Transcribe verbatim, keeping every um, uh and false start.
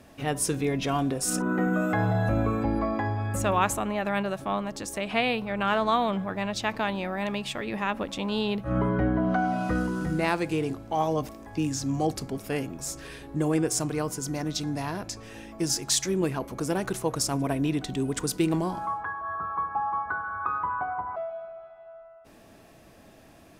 He had severe jaundice. So us on the other end of the phone that just say, hey, you're not alone. We're gonna check on you. We're gonna make sure you have what you need. Navigating all of these multiple things, knowing that somebody else is managing that, is extremely helpful, because then I could focus on what I needed to do, which was being a mom.